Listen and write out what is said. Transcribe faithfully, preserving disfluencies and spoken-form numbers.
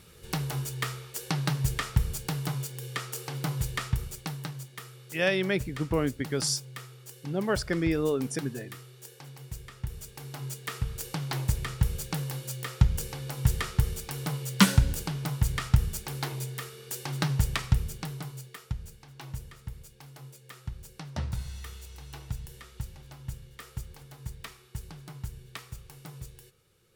Yeah, you make a good point, because numbers can be a little intimidating.